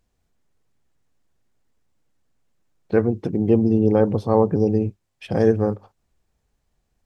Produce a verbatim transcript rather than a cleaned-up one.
طيب انت بتجيب لي لعيبة صعبة كده ليه؟ مش عارف انا.